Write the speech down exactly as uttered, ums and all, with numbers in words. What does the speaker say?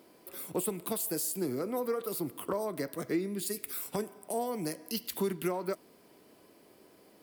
og som kaster snøen overalt, og som klager på høy musikk. Han aner ikke hvor bra det